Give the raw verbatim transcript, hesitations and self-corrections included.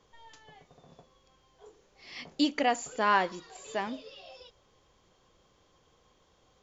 и красавица